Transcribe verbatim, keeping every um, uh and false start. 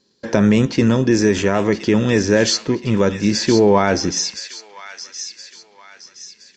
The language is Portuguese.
Certamente não desejava que um exército invadisse o oásis.